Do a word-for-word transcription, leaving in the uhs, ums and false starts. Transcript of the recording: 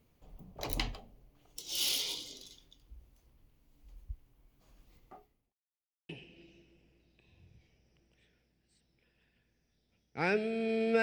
عم